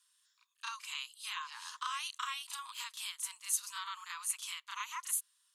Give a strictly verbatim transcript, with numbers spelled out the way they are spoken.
Okay, yeah. I, I don't have kids, and this was not on when I was a kid, but I have to...